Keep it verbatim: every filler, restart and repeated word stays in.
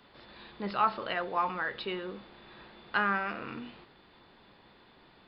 And it's also at Walmart too. Um,